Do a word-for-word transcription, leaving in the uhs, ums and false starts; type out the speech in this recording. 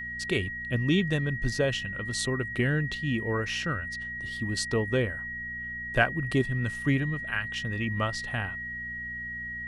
escape and leave them in possession of a sort of guarantee or assurance that he was still there. That would give him the freedom of action that he must have.